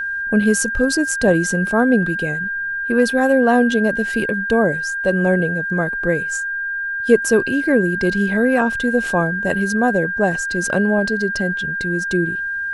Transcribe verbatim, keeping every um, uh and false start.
When his supposed studies in farming began, he was rather lounging at the feet of Doris than learning of Mark Brace. Yet so eagerly did he hurry off to the farm that his mother blessed his unwonted attention to his duty.